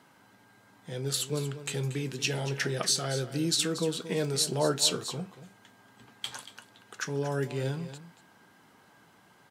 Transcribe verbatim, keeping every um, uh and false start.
And this one can be the geometry outside of these circles and this large circle. Control R again.